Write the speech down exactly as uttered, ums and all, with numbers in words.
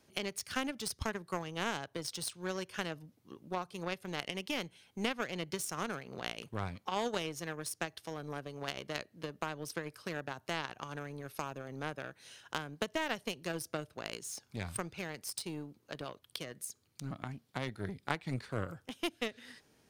And it's kind of just part of growing up, is just really kind of walking away from that. And again, never in a dishonoring way. Right. Always in a respectful and loving way. That the Bible's very clear about that, honoring your father and mother. Um, but that, I think, goes both ways, yeah. from parents to adult kids. No, I, I agree. I concur.